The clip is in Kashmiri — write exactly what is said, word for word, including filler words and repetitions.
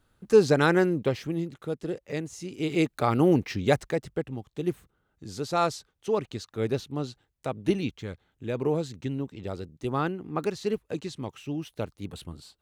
تہٕ زنانَن دۄشوٕنی ہٕنٛدِ خٲطرٕ این سی اے اے قونوٗن چھُ یَتھ کَتھِ پٮ۪ٹھ مُختٔلِف زٕ ساس ژور کِس قٲیدس منٛز تبدیلی چھےٚ لِبیروہَس گِنٛدنُک اِجازت دِوان، مگر صرف أکِس مخصوٗص ترتیبس منٛز۔